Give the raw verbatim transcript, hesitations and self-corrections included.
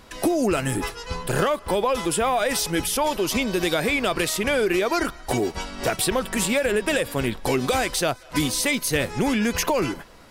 Kuula nüüd! Rako Valduse A S müüb soodushindadega heinapressinööri ja võrku. Täpsemalt küsi järele telefonilt kolm kaheksa viis seitse null üks kolm.